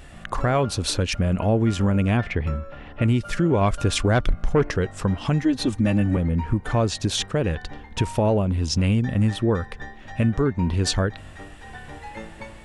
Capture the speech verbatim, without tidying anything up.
crowds of such men always running after him, and he threw off this rapid portrait from hundreds of men and women who caused discredit to fall on his name and his work, and burdened his heart.